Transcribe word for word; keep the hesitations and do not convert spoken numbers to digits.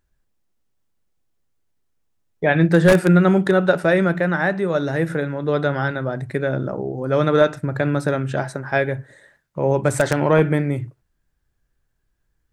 يعني انت شايف ان انا ممكن ابدا في اي مكان عادي، ولا هيفرق الموضوع ده معانا بعد كده لو لو انا بدات في مكان مثلا مش احسن حاجه، هو بس عشان قريب مني؟